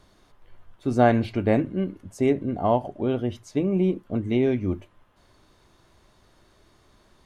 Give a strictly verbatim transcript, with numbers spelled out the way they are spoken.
Zu seinen Studenten zählten auch Ulrich Zwingli und Leo Jud.